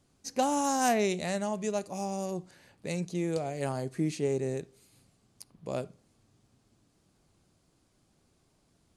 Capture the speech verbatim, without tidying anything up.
this guy. And I'll be like, oh, thank you. I, you know, I appreciate it. But